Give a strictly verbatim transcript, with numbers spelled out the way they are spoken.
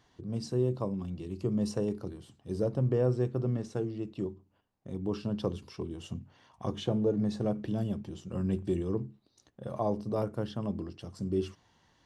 Mesaiye kalman gerekiyor. Mesaiye kalıyorsun. E zaten beyaz yakada mesai ücreti yok. E boşuna çalışmış oluyorsun. Akşamları mesela plan yapıyorsun. Örnek veriyorum. E, altıda arkadaşlarla buluşacaksın.